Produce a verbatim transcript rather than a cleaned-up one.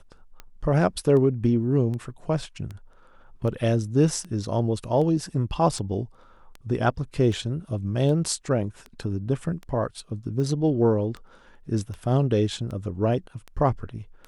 perhaps there would be room for question. But as this is almost always impossible, the application of man's strength to the different parts of the visible world is the foundation of the right of property,